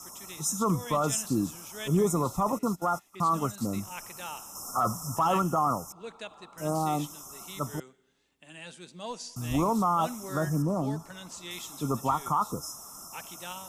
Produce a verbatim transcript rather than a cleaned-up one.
This is from BuzzFeed, and he was a Republican black congressman, uh, Byron Donald, looked up the pronunciation and of the Hebrew, and as with most things, will not let him in to the Black Caucus.